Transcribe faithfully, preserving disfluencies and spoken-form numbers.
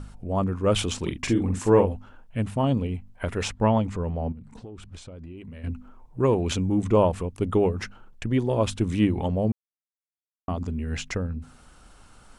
wandered restlessly to and fro, and finally, after sprawling for a moment close beside the ape-man, rose and moved off up the gorge, to be lost to view a moment beyond the nearest turn.